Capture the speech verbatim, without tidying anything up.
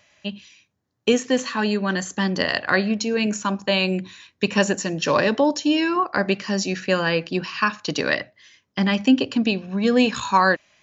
Is this how you want to spend it? Are you doing something because it's enjoyable to you or because you feel like you have to do it? And I think it can be really hard